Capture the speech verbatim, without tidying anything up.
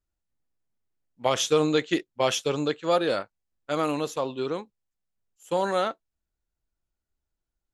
Başlarındaki başlarındaki var ya, hemen ona sallıyorum. Sonra